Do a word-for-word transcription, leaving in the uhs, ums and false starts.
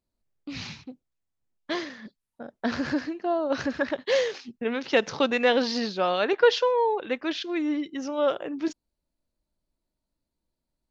Grave. La meuf qui a trop d'énergie, genre les cochons, les cochons, ils, ils ont une bouse.